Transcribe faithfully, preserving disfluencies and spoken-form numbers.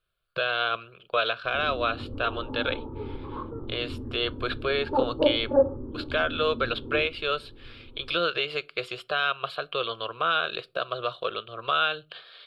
hasta Guadalajara o hasta Monterrey, este pues puedes como que buscarlo, ver los precios, incluso te dice que si está más alto de lo normal, está más bajo de lo normal,